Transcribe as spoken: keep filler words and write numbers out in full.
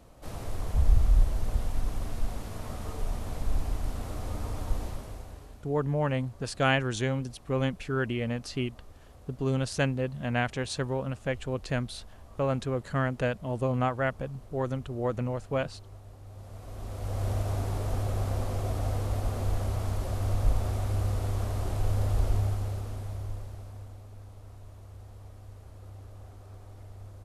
Toward morning, the sky had resumed its brilliant purity and its heat. The balloon ascended, and after several ineffectual attempts, fell into a current that, although not rapid, bore them toward the northwest.